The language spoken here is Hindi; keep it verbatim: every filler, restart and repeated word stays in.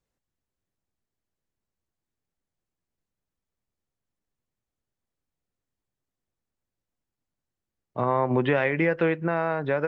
अ, मुझे आइडिया तो इतना ज़्यादा